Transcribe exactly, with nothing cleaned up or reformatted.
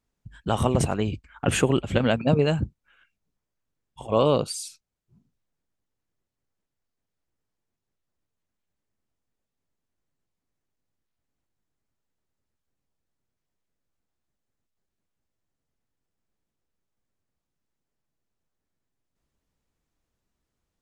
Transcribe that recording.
لا اخلص عليك، عارف شغل الافلام الاجنبي ده. خلاص.